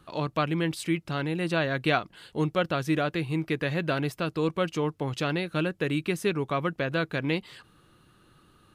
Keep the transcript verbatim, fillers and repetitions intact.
और parliament street थाने ले जाया गया। उन पर ताज़ीरात हिंद के तहत दानिस्ता तौर पर चोट पहुंचाने, गलत तरीके से रुकावट पैदा करने